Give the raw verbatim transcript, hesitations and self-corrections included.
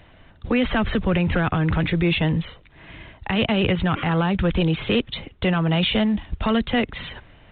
We are self-supporting through our own contributions. A A is not allied with any sect, denomination, politics,